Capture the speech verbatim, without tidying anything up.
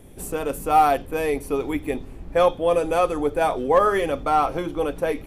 set aside things so that we can help one another without worrying about who's going to take